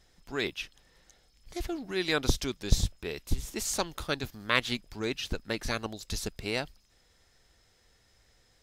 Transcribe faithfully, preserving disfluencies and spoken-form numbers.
Bridge. Never really understood this bit. Is this some kind of magic bridge that makes animals disappear?